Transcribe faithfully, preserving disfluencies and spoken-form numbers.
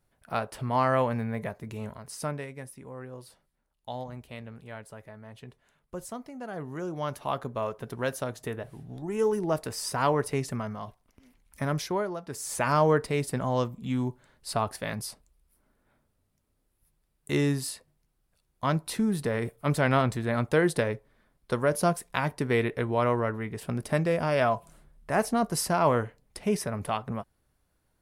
uh, tomorrow, and then they got the game on Sunday against the Orioles, all in Camden Yards, like I mentioned. But something that I really want to talk about that the Red Sox did that really left a sour taste in my mouth, and I'm sure it left a sour taste in all of you Sox fans, is on Tuesday, I'm sorry, not on Tuesday, on Thursday, the Red Sox activated Eduardo Rodriguez from the ten-day I L. That's not the sour taste that I'm talking about.